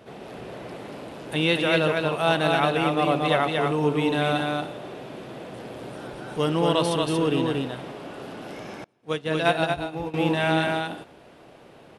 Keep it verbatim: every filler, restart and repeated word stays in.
أن يجعل القرآن العظيم ربيع قلوبنا ونور صدورنا وجلاء همومنا